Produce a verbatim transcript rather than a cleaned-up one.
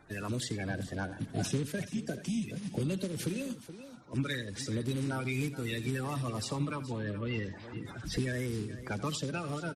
de la música en Artenaga. Hace fresquito aquí, ¿eh? ¿Cuándo te refrío? Hombre, si no tiene un abriguito y aquí debajo a la sombra, pues oye, sigue ahí catorce grados ahora.